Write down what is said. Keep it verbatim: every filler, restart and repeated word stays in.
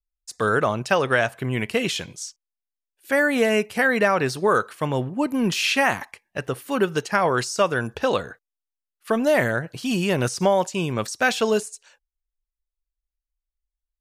expert on telegraph communications. Ferrier carried out his work from a wooden shack at the foot of the tower's southern pillar. From there, he and a small team of specialists